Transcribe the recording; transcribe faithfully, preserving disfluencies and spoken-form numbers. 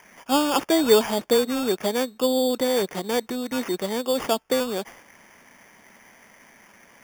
Ah, after you have baby, you cannot go there, you cannot do this, you cannot go shopping. You